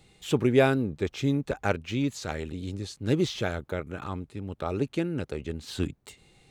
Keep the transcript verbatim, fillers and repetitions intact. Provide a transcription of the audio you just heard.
سُبرَویان دٔچھِنۍ تہٕ ارجیت ساہل یِہنٛدِس نٔوِس شایع کرنہٕ آمتہِ مُطالعہٕ کٮ۪ن نتائجن سۭتۍ۔